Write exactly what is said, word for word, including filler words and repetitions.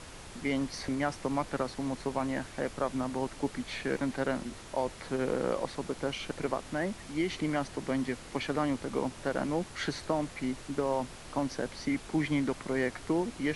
Więc miasto ma teraz umocowanie prawne, aby odkupić ten teren od osoby też prywatnej. Jeśli miasto będzie w posiadaniu tego terenu, przystąpi do koncepcji, później do projektu.